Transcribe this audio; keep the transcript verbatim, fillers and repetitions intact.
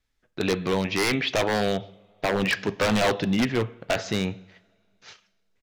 do LeBron James, estavam estavam disputando em alto nível, assim,